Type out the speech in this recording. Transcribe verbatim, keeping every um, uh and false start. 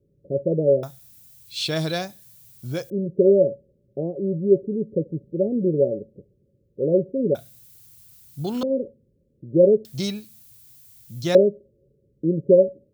kasabaya, şehre ve ülkeye aidiyetini pekiştiren bir varlıktır. Dolayısıyla bunlar gerek dil, gerek ülke,